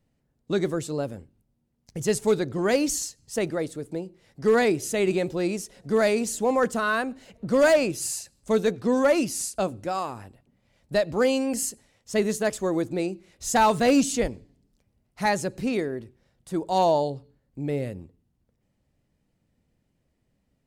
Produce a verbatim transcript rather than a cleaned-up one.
Look at verse eleven. It says, for the grace, say grace with me. Grace, say it again, please. Grace, one more time. Grace, for the grace of God that brings, say this next word with me, salvation has appeared to all men.